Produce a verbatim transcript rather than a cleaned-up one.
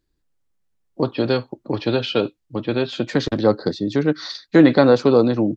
我觉得我觉得是，我觉得是确实比较可惜。就是就是你刚才说的那种